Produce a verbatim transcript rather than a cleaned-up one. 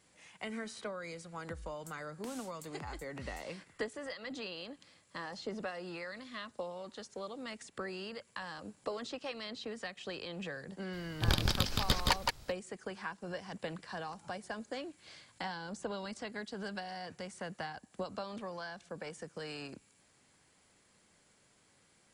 And her story is wonderful. Myra, who in the world do we have here today? This is Imogene. Uh, she's about a year and a half old, just a little mixed breed. Um, but when she came in, she was actually injured. Mm. Um, her paw, basically half of it had been cut off by something. Um, so when we took her to the vet, they said that what bones were left were basically